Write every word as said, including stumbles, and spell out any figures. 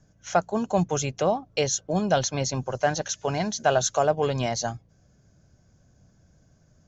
Facund compositor, és un dels més importants exponents de l'escola bolonyesa.